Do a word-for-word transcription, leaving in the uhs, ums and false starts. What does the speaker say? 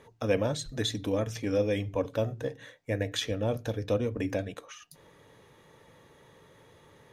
además de situar ciudades importantes y anexionar territorios británicos.